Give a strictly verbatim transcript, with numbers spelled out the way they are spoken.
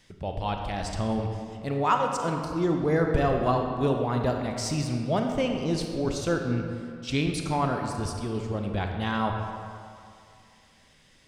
Football Podcast home. And while it's unclear where Bell will wind up next season, one thing is for certain: James Conner is the Steelers running back now.